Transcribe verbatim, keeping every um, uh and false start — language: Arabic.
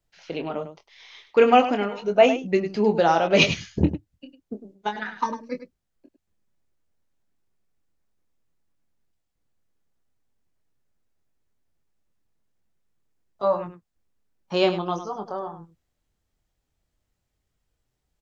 في الامارات. كل مره كنا نروح دبي بنتوه بالعربيه. بمعنى حرفي. اه، هي منظمه طبعا.